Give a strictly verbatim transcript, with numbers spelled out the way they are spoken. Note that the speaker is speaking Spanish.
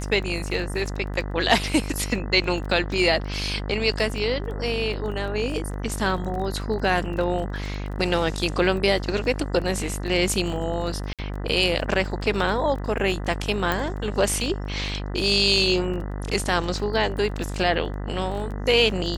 experiencias espectaculares de nunca olvidar. En mi ocasión, eh, una vez estábamos jugando, bueno, aquí en Colombia, yo creo que tú conoces, le decimos eh, rejo quemado o correíta quemada, algo así. Y mm, estábamos jugando y pues claro, no de niño